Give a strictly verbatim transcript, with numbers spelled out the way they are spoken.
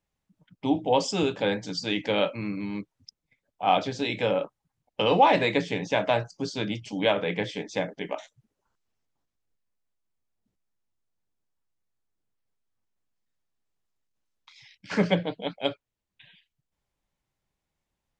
读博士可能只是一个嗯啊，就是一个额外的一个选项，但不是你主要的一个选项，对吧？